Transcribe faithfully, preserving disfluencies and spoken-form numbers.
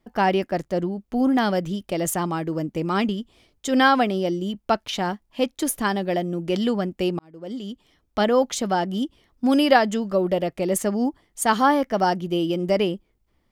ಕಾರ್ಯಕರ್ತರು ಪೂರ್ಣಾವಧಿ ಕೆಲಸ ಮಾಡುವಂತೆ ಮಾಡಿ, ಚುನಾವಣೆಯಲ್ಲಿ ಪಕ್ಷ ಹೆಚ್ಚು ಸ್ಥಾನಗಳನ್ನು ಗೆಲ್ಲುವಂತೆ ಮಾಡುವಲ್ಲಿ ಪರೋಕ್ಷವಾಗಿ ಮುನಿರಾಜು ಗೌಡರ ಕೆಲಸವೂ ಸಹಾಯಕವಾಗಿದೆ ಎಂದರೆ